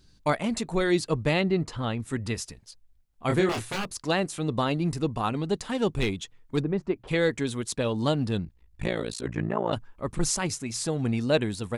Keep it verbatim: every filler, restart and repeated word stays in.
Our antiquaries abandon time for distance. Our very fops glance from the binding to the bottom of the title page, where the mystic characters which spell London, Paris, or Genoa are precisely so many letters of